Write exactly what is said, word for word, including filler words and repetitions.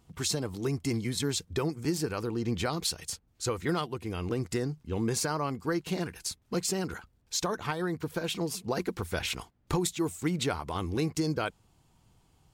percent of LinkedIn users don't visit other leading job sites. So if you're not looking on LinkedIn, you'll miss out on great candidates like Sandra. Start hiring professionals like a professional. Post your free job on LinkedIn.